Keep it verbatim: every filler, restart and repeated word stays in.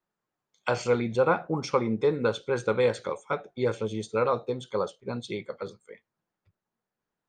Es realitzarà un sol intent després d'haver escalfat i es registrarà el temps que l'aspirant sigui capaç de fer.